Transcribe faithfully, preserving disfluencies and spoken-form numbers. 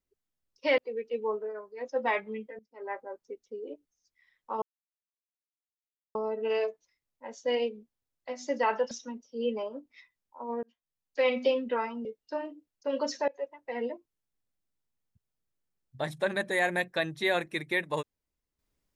Activity बोल रहे होगे तो बैडमिंटन खेला करती थी। और और ऐसे ऐसे ज्यादा तो उसमें थी नहीं। और पेंटिंग ड्राइंग तुम तुम कुछ करते थे पहले? बचपन में तो यार मैं कंचे और क्रिकेट बहुत